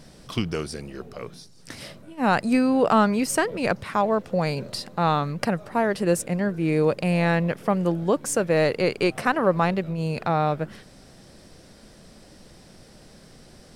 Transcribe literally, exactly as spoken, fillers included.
include those in your posts. Yeah, you um, you sent me a PowerPoint um, kind of prior to this interview, and from the looks of it, it, it kind of reminded me of